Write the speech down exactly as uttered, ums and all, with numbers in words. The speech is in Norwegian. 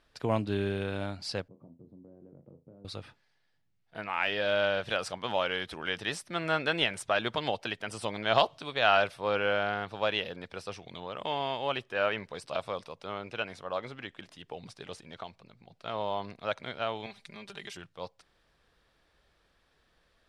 Hvordan du ser på kampen som ble levert av Josef? Nei, fredagskampen var utrolig trist, men den, den gjenspeiler jo på en måte litt den sesongen vi har hatt, hvor vi er for, for varierende i prestasjonene våre, og, og litt det jeg var inne på i sted i forhold til at i treningshverdagen så bruker vi litt tid på å omstille oss inn i kampene på en måte, og, og det, er ikke noe, det er jo ikke noe til å legge skjul på at